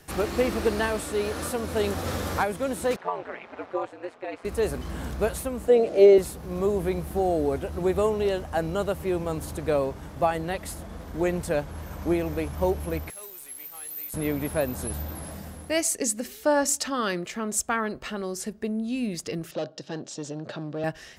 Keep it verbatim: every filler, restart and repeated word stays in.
But people can now see something, I was going to say concrete, but of course in this case it isn't. But something is moving forward. We've only a, another few months to go. By next winter, we'll be hopefully cosy behind these new defences. This is the first time transparent panels have been used in flood defences in Cumbria.